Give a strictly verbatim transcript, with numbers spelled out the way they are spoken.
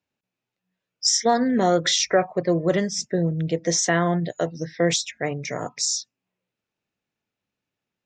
Slun mugs struck with a wooden spoon give the sound of the first raindrops.